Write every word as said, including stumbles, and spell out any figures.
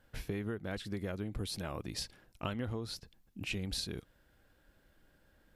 Favorite Magic the Gathering personalities. I'm your host, James Sue.